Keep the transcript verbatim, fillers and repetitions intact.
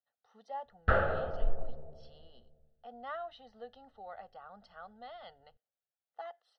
부자 동네에 살고 있지. And now she's looking for a downtown man. That's